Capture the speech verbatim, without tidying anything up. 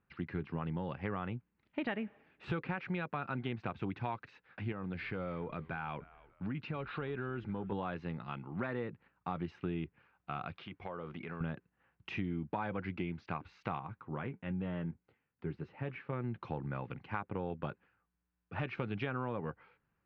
Three Codes, Ronnie Mola. Hey, Ronnie. Hey, Teddy. So catch me up on, on GameStop. So we talked here on the show about retail traders mobilizing on Reddit, obviously uh, a key part of the internet, to buy a bunch of GameStop stock, right? And then there's this hedge fund called Melvin Capital, but hedge funds in general that were